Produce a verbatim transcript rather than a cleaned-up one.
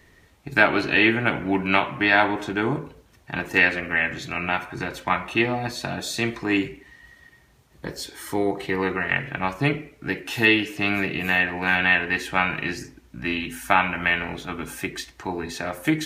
If that was even, it would not be able to do it, and a thousand grams is not enough because that's one kilo, so simply it's four kilograms. And I think the key thing that you need to learn out of this one is the fundamentals of a fixed pulley. So a fixed